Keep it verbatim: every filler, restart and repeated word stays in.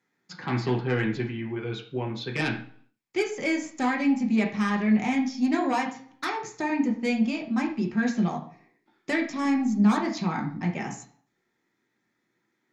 cancelled her interview with us once again. This is starting to be a pattern, and you know what? I'm starting to think it might be personal. Third time's not a charm, I guess.